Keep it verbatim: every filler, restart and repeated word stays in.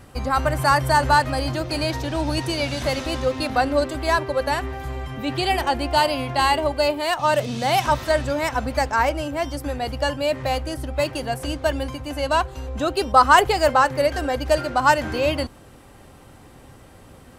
जहां पर सात साल बाद मरीजों के लिए शुरू हुई थी रेडियोथेरेपी, जो कि बंद हो चुकी है। आपको बताएं विकिरण अधिकारी रिटायर हो गए हैं और नए अफसर जो हैं अभी तक आए नहीं हैं, जिसमें मेडिकल में पैंतीस रुपए की रसीद पर मिलती थी सेवा, जो कि बाहर की अगर बात करें तो मेडिकल के बाहर डेढ़